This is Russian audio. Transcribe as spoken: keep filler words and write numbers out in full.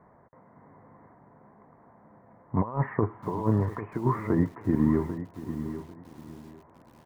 Маша, Соня, Ксюша и Кирилл.